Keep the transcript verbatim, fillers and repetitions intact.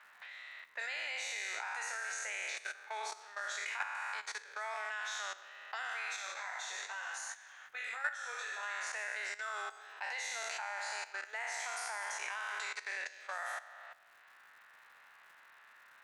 The main issue at this early stage is the proposal to merge the C A P into the broader national and regional partnership plans. With merged budget lines, there is no additional clarity, with less transparency and predictability for our